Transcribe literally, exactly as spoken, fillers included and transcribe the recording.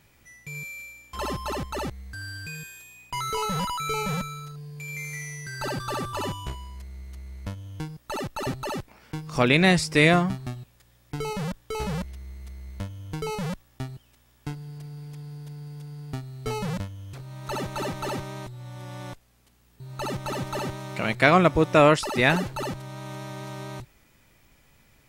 Jolines, tío. Que me cago en la puta hostia.